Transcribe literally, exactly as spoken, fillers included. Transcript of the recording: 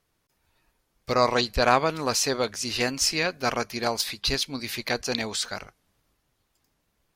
Però reiteraven la seva exigència de retirar els fitxers modificats en èuscar.